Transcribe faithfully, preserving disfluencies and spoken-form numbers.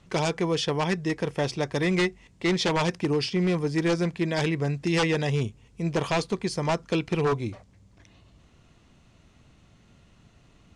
कहा कि वह शवाहिद देकर फैसला करेंगे कि इन शवाहिद की रोशनी में वजीर आज़म की नाअहली बनती है या नहीं। इन दरखास्तों की समाअत कल फिर होगी।